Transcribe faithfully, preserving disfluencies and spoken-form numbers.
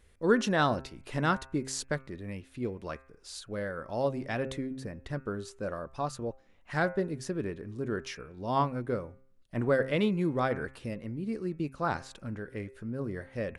Originality cannot be expected in a field like this, where all the attitudes and tempers that are possible have been exhibited in literature long ago, and where any new writer can immediately be classed under a familiar head.